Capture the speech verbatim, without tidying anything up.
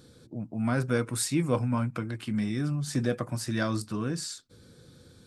o, o mais breve possível, arrumar um emprego aqui mesmo, se der para conciliar os dois.